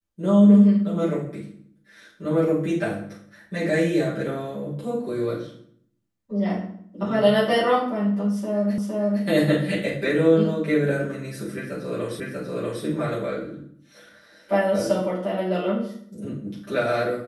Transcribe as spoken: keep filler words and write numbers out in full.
No, no, Ujú. no me rompí. No me rompí tanto. Me caía, pero poco igual. Ya. Ojalá no te rompa, entonces. Espero no quebrarme ni sufrir tanto dolor. Tanto dolor. Soy malo para el, Para soportar el dolor. Claro.